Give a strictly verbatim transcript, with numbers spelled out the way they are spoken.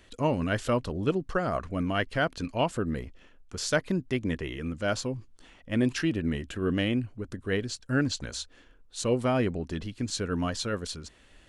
Oh, and I felt a little proud when my captain offered me the second dignity in the vessel, and entreated me to remain with the greatest earnestness, so valuable did he consider my services.